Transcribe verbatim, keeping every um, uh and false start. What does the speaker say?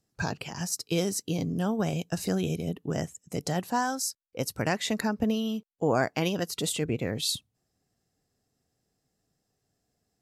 podcast is in no way affiliated with The Dead Files, its production company, or any of its distributors.